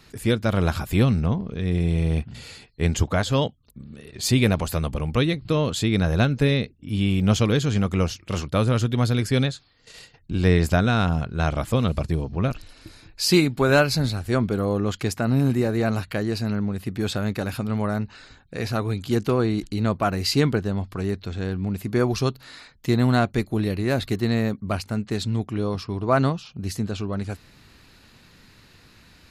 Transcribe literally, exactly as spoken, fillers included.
cierta relajación, ¿no? Eh, en su caso, siguen apostando por un proyecto, siguen adelante, y no solo eso, sino que los resultados de las últimas elecciones les dan la, la razón al Partido Popular. Sí, puede dar sensación, pero los que están en el día a día en las calles, en el municipio, saben que Alejandro Morán es algo inquieto y, y no para, y siempre tenemos proyectos. El municipio de Busot tiene una peculiaridad, es que tiene bastantes núcleos urbanos, distintas urbanizaciones.